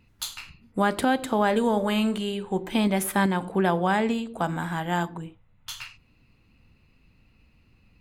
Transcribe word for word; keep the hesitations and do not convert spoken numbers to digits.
Watoto walio wengi hupenda sana kula wali kwa maharagwe.